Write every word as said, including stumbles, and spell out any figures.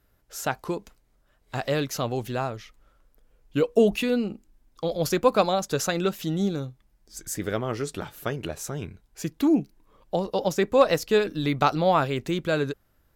sa coupe à elle qui s'en va au village. Il y a aucune... On, on sait pas comment cette scène-là finit, là. C'est, c'est vraiment juste la fin de la scène. C'est tout. On, on, on sait pas, est-ce que les battements ont arrêté, puis là,